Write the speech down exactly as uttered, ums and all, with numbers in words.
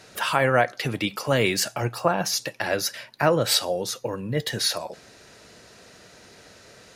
Higher activity clays are classed as alisols or nitisols.